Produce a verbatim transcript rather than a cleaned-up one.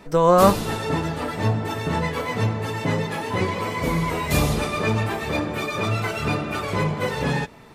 Tuh.